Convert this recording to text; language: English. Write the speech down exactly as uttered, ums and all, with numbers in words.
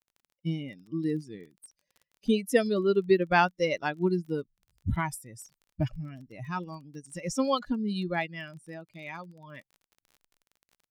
and lizards. Can you tell me a little bit about that? Like, what is the process behind that? How long does it take? If someone come to you right now and say, okay, I want